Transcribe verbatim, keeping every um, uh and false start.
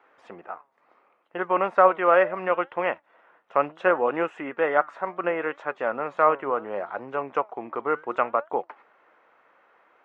있습니다. 일본은 사우디와의 협력을 통해 전체 원유 수입의 약 삼분의 일을 차지하는 사우디 원유의 안정적 공급을 보장받고